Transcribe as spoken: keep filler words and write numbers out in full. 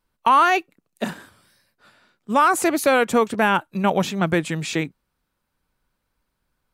I last episode I talked about not washing my bedroom sheet